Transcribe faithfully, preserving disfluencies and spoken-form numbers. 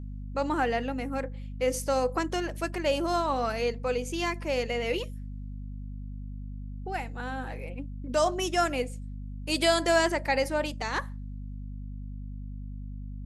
Vamos a hablarlo mejor. Esto, ¿cuánto le- fue que le dijo el policía que le debía? Jue madre. Dos millones. ¿Y yo dónde voy a sacar eso ahorita? ¿Ah?